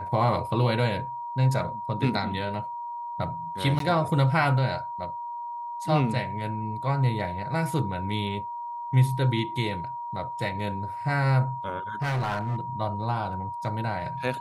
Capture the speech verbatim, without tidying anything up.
เพราะว่าแบบเขารวยด้วยเนื่องจากคนติดตามอืมอืมเยอะเนาะแบบคลิปมันก็อ่าใช่คุณภาพด้วยอ่ะแบบชอบอืมแจกเงินก้อนใหญ่ๆเนี้ยล่าสุดเหมือนมีมิสเตอร์บีสเกมอ่ะแบบแจกเงินห้าอ่าห้าล้านดอลลาร์เลยมั้งจำไม่ได้อ่ะ